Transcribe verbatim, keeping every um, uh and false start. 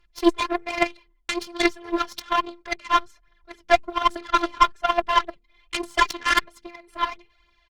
She's never married, and she lives in the most tiny brick house with brick walls and hollyhocks all about it, in such an atmosphere inside.